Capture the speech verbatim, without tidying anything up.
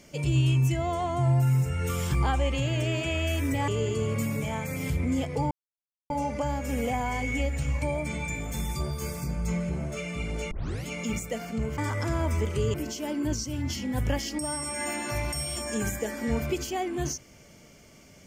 идет, а время, время не убавляет ход. И вздохнув, а время, печально женщина прошла. И вздохнув, печально